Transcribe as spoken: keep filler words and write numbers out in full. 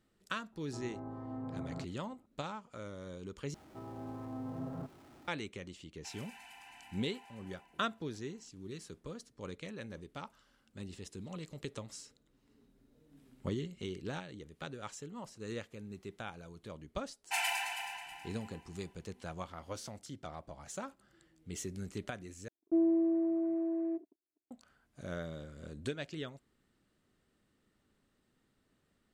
imposé à ma cliente par euh, le président. Pas les qualifications, mais on lui a imposé, si vous voulez, ce poste pour lequel elle n'avait pas manifestement les compétences. Vous voyez ? Et là, il n'y avait pas de harcèlement, c'est-à-dire qu'elle n'était pas à la hauteur du poste, et donc elle pouvait peut-être avoir un ressenti par rapport à ça, mais ce n'était pas des euh, de ma cliente.